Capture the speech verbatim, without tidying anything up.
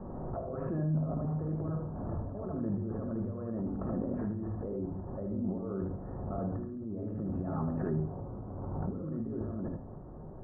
portion of my stapler. And what I'm going to do is I'm going to go in and, and introduce a, a new word, uh, delineation geometry. What I'm going to do is I'm going to